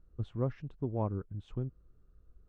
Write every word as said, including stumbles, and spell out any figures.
must rush into the water and swim